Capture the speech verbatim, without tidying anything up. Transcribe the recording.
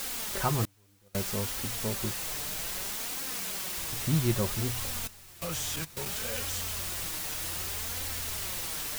Kammern wurden bereits ausgebrochen. Die jedoch nicht. A simple test.